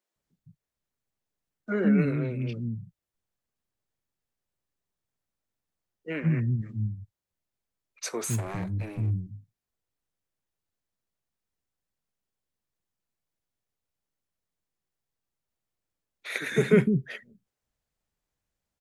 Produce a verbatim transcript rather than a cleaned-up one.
うんうんうんうんうん。うんうんうん。そうっすね。うん。